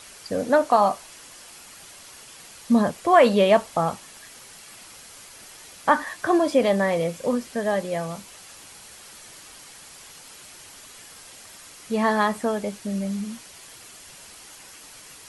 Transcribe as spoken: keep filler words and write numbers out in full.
そう、なんか、まあ、とはいえ、やっぱ、あ、かもしれないです。オーストラリアは。いやー、そうですね。